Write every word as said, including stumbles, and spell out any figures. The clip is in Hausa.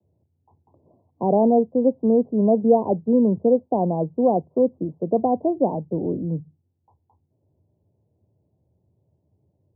A ranar Kirsimeti, mabiya addinin Kirista na zuwa coci su gabatar da addu'o'i.